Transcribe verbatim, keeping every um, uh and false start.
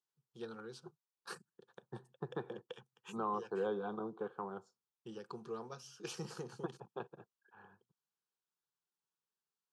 ¿Y ya no regreso? No, Y ya sería ya nunca jamás. y ya compro ambas.